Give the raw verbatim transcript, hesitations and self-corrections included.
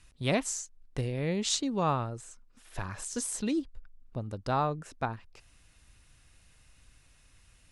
Yes, there she was, fast asleep on the dog's back.